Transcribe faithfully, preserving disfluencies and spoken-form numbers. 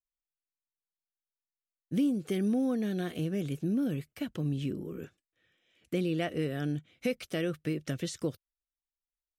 Vintermånaderna är väldigt mörka på Muir. Den lilla ön högt där uppe utanför Skott.